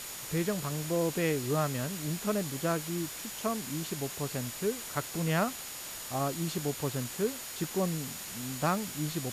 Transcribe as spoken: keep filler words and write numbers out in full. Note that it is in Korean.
배정 방법에 의하면 인터넷 무작위 추첨 이십오 퍼센트, 각 분야 이십오 퍼센트, 집권당 이십오